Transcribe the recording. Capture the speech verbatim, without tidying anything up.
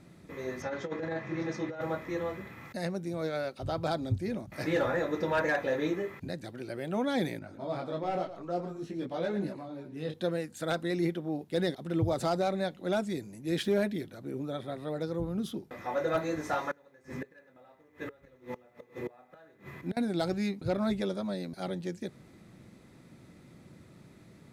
මේ සංශෝධනයක් කිරීමේ සූදානමක් තියෙනවද? නෑ එහෙම තියෙන ඔය කතා බහක් නම් තියෙනවා. තියෙනවා නේ. ඔබතුමාට එකක් ලැබෙයිද? නෑ අපිට ලැබෙන්න ඕනයි නේ නේද? මම හතර පාරක් අනුරාධපුර දිස්ත්‍රික්කේ පළවෙනියා. මම ජේෂ්ඨ මේ ඉස්සරහ පෙළි හිටපු කෙනෙක්. අපිට ලොකු අසාධාරණයක් වෙලා තියෙන්නේ. ජේෂ්ඨයෝ හැටියට අපි හොඳ රට වැඩ කරපු මිනිස්සු. කවද වගේද සාමාන්‍ය මොකද සිද්ධ කරන්න බලාපොරොත්තු වෙනවා කියලා ඔයගොල්ලෝ වාර්තා වෙන්නේ? නෑ නේද ළඟදී කරනවා කියලා තමයි ආරංචිය තියෙන්නේ.